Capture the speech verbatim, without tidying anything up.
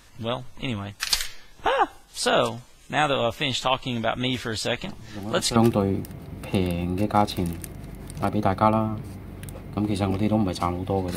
well, anyway. Ah, so now that I've finished talking about me for a second, let's 相對平嘅價錢賣俾大家啦。咁其實我哋都唔係賺好多嘅啫。